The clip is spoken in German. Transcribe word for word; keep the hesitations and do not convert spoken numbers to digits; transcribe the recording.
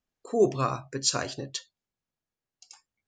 Cobra bezeichnet.